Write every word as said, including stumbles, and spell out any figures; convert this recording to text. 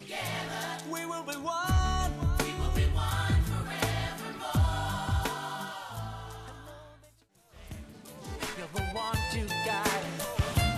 Together we will be one. We will be one forevermore. You're the one to guide.